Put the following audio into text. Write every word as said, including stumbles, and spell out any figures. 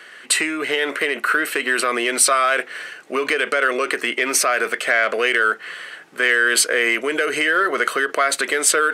two hand-painted crew figures on the inside. We'll get a better look at the inside of the cab later. There's a window here with a clear plastic insert,